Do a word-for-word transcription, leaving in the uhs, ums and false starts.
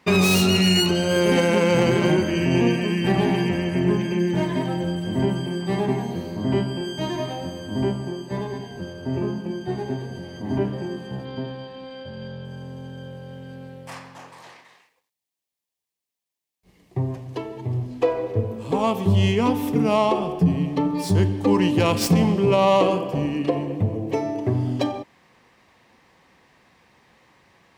Αυγή αφράτη, τσεκουριά στην πλάτη,